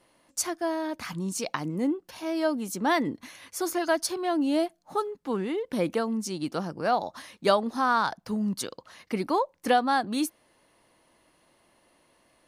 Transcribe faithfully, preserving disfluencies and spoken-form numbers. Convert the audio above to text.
차가 다니지 않는 폐역이지만 소설가 최명희의 혼불 배경지이기도 하고요. 영화 동주, 그리고 드라마 미스